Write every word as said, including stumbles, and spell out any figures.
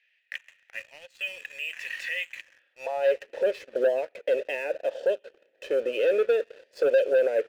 I also need to take my push block and add a hook to the end of it so that when I